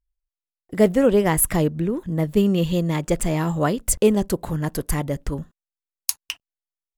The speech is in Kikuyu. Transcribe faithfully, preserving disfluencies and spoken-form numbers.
Gathuru rĩga sky blue na thĩinĩ hena njata ya white ĩna tũkona tũtandatũ.